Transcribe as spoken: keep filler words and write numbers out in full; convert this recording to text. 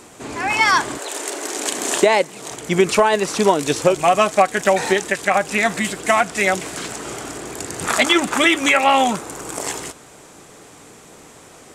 Hurry up. Dad, you've been trying this too long. Just hook. Motherfucker don't fit the goddamn piece of goddamn. And you leave me alone.